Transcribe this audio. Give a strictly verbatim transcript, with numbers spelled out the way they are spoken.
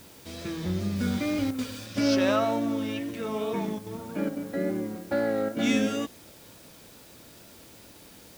Shall we go? You